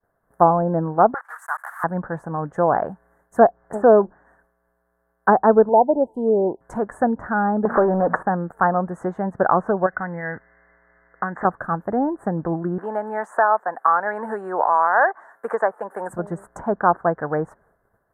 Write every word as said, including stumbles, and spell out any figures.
falling in love with yourself and having personal joy. So, so I, I would love it if you take some time before you make some final decisions, but also work on your on self-confidence and believing in yourself and honoring who you are, because I think things will just take off like a race